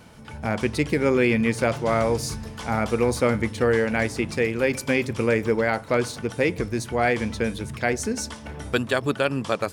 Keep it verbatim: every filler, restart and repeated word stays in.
uh, particularly in New South Wales, uh, but also in Victoria and A C T, leads me to believe that we are close to the peak of this wave in terms of cases. Pencabutan batas